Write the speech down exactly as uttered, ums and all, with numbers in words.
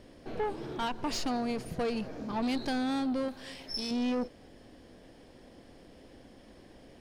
A paixão foi aumentando e o